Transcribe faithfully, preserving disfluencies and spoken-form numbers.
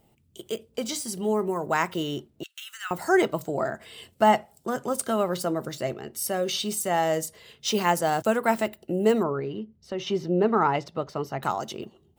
it, it just is more and more wacky, even though I've heard it before. But let, let's go over some of her statements. So she says she has a photographic memory, so she's memorized books on psychology.